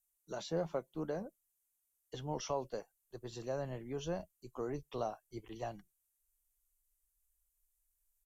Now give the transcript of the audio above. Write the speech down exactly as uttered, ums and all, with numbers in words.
La seva factura és molt solta, de pinzellada nerviosa i colorit clar i brillant.